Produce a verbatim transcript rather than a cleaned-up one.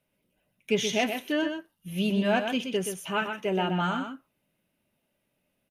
Geschäfte wie nördlich des Parc de la Mare